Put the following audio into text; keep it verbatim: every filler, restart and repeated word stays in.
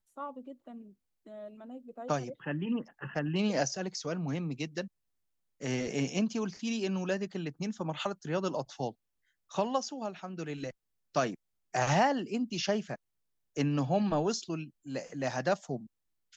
صعب جدا. آه، المناهج بتاعتها طيب رخمة. خليني خليني اسالك سؤال مهم جدا. انت قلتي لي ان ولادك الاثنين في مرحله رياض الاطفال خلصوها الحمد لله. طيب هل انت شايفه ان هم وصلوا ل- لهدفهم